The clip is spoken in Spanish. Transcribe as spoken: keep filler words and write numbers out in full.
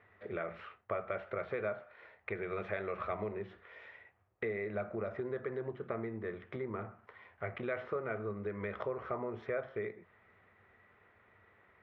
y las patas traseras, que es de donde salen los jamones. Eh, la curación depende mucho también del clima. Aquí las zonas donde mejor jamón se hace